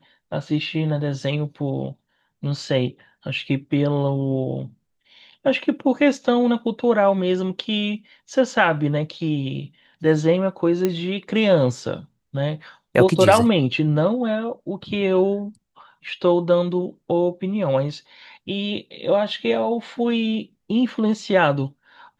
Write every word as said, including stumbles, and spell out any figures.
Assisti, né, desenho por, não sei, acho que pelo, acho que por questão, né, cultural mesmo, que você sabe, né, que desenho é coisa de criança, né? É o que dizem. Culturalmente, não é o que eu estou dando opiniões. E eu acho que eu fui influenciado